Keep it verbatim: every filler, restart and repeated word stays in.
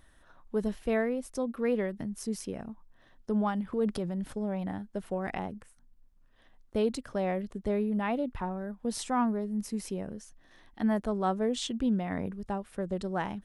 with a fairy still greater than Soussio, the one who had given Florina the four eggs. They declared that their united power was stronger than Soussio's, and that the lovers should be married without further delay.